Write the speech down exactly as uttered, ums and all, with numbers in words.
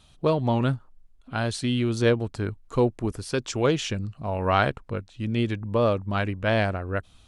Well, Mona, I see you was able to cope with the situation all right, but you needed Bud mighty bad, I reckon.